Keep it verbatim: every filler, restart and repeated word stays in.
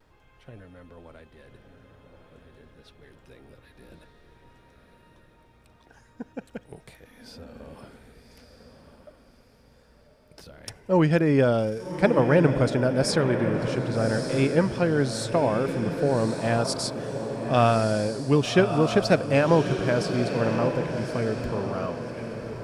I'm trying to remember what I did when I did this weird thing that I did. Okay, so... Sorry. Oh, we had a uh, kind of a random question, not necessarily to do with the ship designer. A Empire's Star from the forum asks, uh, will, ship, will ships have ammo capacities or an amount that can be fired per round?